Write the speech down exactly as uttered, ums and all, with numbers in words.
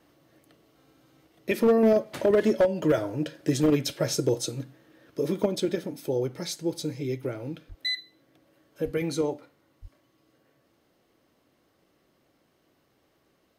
If we're already on ground, there's no need to press the button, but if we go into a different floor, we press the button here, ground, and it brings up